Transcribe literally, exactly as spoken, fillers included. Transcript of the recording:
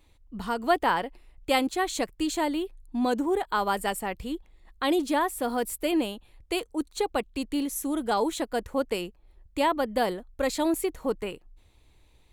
भागवतार त्यांच्या शक्तिशाली, मधुर आवाजासाठी आणि ज्या सहजतेने ते उच्च पट्टीतील सूर गाऊ शकत होते त्याबद्दल प्रशंसित होते.